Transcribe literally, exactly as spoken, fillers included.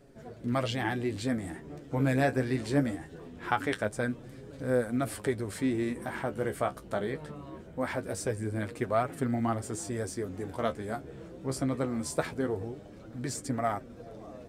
مرجعا للجميع وملاذا للجميع. حقيقة نفقد فيه أحد رفاق الطريق وأحد أساتذتنا الكبار في الممارسة السياسية والديمقراطية، وسنظل نستحضره باستمرار.